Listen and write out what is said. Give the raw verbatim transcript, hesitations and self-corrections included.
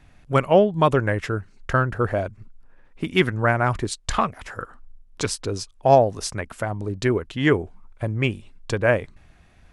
When Old Mother Nature turned her head, he even ran out his tongue at her, just as all the snake family do at you and me today.